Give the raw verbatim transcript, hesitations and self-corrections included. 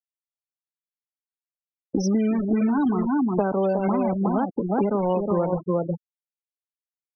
Динамо, второе мая двадцать первого года.